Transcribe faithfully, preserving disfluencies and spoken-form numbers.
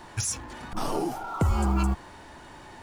です。